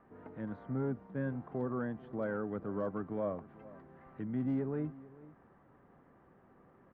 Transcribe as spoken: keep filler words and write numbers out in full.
and a smooth, thin quarter-inch layer with a rubber glove. Immediately,